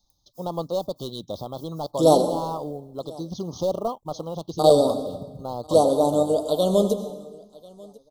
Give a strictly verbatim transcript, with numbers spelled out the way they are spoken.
una montaña pequeñita, o sea, más bien una colina, claro. un, lo que tú dices un cerro, más o menos aquí sería un monte. Una claro, acá, no, acá el monte...